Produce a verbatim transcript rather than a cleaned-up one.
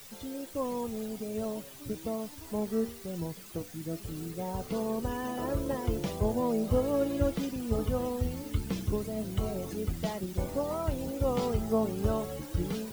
地方に逃げようふと潜っても時々が止まらない思い通りの日々をジョイン午前れいじふたりでゴーインゴーインゴーインよ